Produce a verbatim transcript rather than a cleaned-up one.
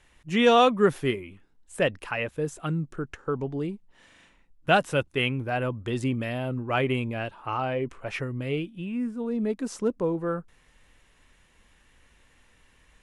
"Geography," said Caiaphas unperturbably. "That's a thing that a busy man writing at high pressure may easily make a slip over."